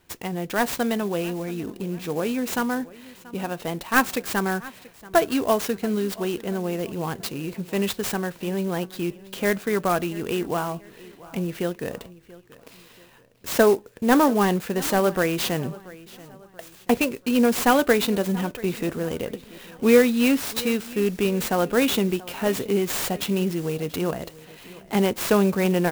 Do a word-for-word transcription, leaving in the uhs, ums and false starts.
and address them in a way where you enjoy your summer, you have a fantastic summer, but you also can lose weight in the way that you want to. You can finish the summer feeling like you cared for your body, you ate well, and you feel good. So number one for the celebration, I think, you know, celebration doesn't have to be food related. We are used to food being celebration because it is such an easy way to do it. And it's so ingrained in our